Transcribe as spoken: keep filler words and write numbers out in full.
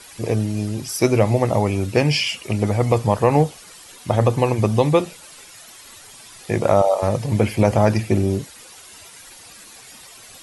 الصدر عموما او البنش اللي بحب اتمرنه، بحب اتمرن بالدمبل. يبقى دمبل فلات عادي في